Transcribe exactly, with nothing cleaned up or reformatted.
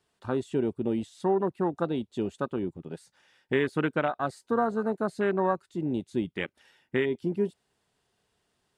対処力の一層の強化で一致をしたということです。えー、それからアストラゼネカ製のワクチンについて、えー、緊急